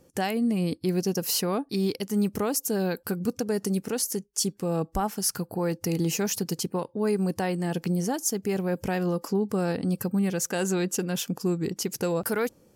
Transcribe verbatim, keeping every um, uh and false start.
тайны и вот это все. И это не просто, как будто бы это не просто типа пафос какой-то или еще что-то типа «Ой, мы тайная организация, первое правило клуба — никому не рассказывать о нашем клубе», типа того. Короче,